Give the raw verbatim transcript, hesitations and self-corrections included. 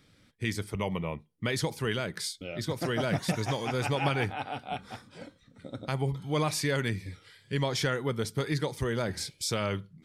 He's a phenomenon. Mate, he's got three legs. Yeah. He's got three legs. There's not there's not many. And Walassione, he might share it with us, but he's got three legs. So